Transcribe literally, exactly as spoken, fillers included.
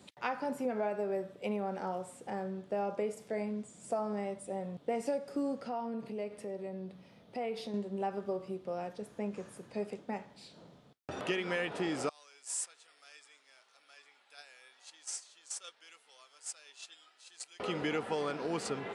I can't see my brother with anyone else. Um, they are best friends, soulmates, and they're so cool, calm and collected and patient and lovable people. I just think it's a perfect match. Getting married to Izal is such an amazing, uh, amazing day. She's, she's so beautiful, I must say. She, she's looking beautiful and awesome.